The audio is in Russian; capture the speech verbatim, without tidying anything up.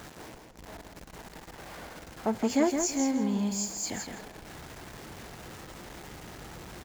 объятия мести.